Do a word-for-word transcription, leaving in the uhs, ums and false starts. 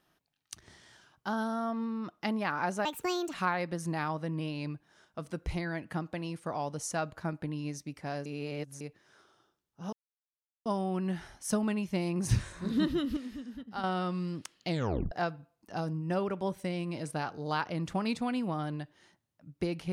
Um, and yeah, as I explained, Hybe is now the name of the parent company for all the sub companies because it's own so many things. um, and a, a notable thing is that la- in twenty twenty-one, Big Hit